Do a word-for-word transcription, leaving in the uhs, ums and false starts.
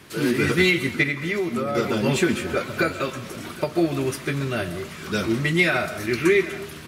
Извините, перебью, да, да, да, ничего, ничего. Как, как, по поводу воспоминаний. Да. У меня лежит